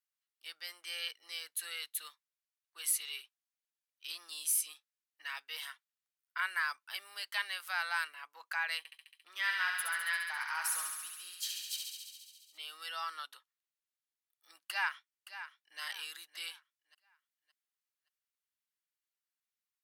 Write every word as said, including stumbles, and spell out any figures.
ebe ndị na-eto eto kwesịrị enyi isi na be ha. A na emume Carnival a na-abụkarị ihe a na-atụ anya ka asọmpi dị iche iche na-enwere ọnọdụ. Nke a na-erite